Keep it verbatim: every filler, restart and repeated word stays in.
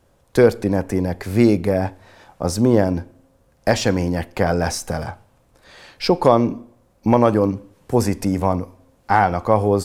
történetének vége az milyen eseményekkel lesz tele. Sokan ma nagyon pozitívan állnak ahhoz,